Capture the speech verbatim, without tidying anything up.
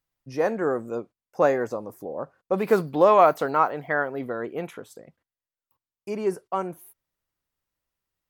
gender of the players on the floor, but because blowouts are not inherently very interesting. It is un-